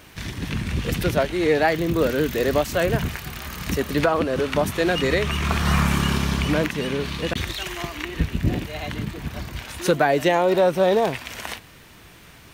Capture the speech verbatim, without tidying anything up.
यस्तो छ कि राई लिम्बूहरू धेरै बस्छ हैन, छेत्री बाहुनहरू बस्दैन धेरै मान्छेहरू। सो भाइ चाहिँ आइरहेछ हैन।